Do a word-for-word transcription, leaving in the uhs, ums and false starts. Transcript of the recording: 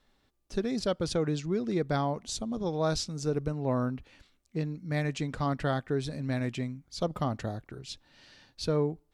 Today's episode is really about some of the lessons that have been learned in managing contractors and managing subcontractors. So